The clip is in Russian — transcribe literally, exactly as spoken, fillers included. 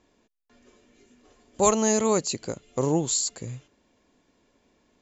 порноэротика русская